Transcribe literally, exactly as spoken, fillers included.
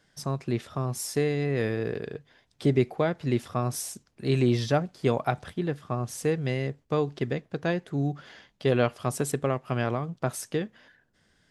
entre les Français euh, québécois puis les Français et les gens qui ont appris le français, mais pas au Québec peut-être, ou que leur français, c'est pas leur première langue, parce que